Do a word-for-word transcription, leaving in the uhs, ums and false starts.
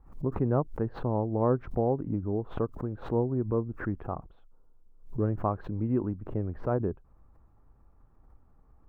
Looking up, they saw a large bald eagle circling slowly above the treetops. Running Fox immediately became excited.